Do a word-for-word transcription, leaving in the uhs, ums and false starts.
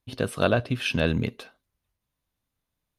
ich das relativ schnell mit.